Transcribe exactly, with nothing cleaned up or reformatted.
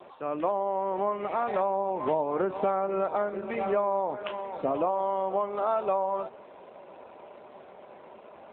سلام علی وارث الانبیا سلام علی